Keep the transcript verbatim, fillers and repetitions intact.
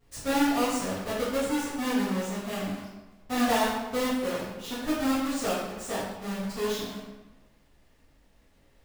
explained also that the business meeting was in hand, and that, therefore, she could not herself accept the invitation.